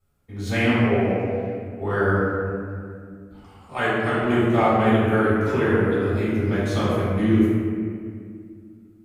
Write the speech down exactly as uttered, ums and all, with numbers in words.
example where I, I believe God made it very clear that He could make something beautiful